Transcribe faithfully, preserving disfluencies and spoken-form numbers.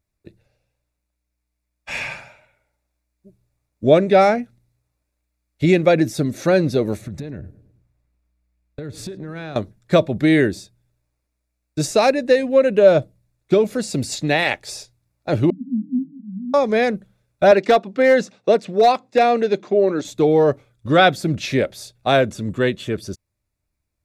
One guy, he invited some friends over for dinner. They're sitting around, a couple beers. Decided they wanted to go for some snacks. Oh, man, had a couple beers. Let's walk down to the corner store, grab some chips. I had some great chips this